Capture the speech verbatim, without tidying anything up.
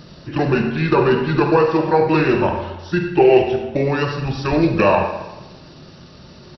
Intrometida, metida, qual é o seu problema? Se toque, ponha-se no seu lugar.